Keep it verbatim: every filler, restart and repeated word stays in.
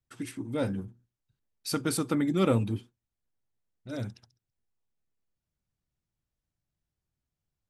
Fico tipo, velho, essa pessoa tá me ignorando. É.